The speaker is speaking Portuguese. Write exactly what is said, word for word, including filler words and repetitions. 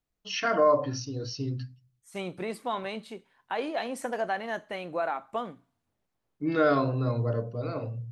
xarope, assim, eu sinto. Sim, principalmente. Aí, aí em Santa Catarina tem Guarapã. Não, não, Guarapá não.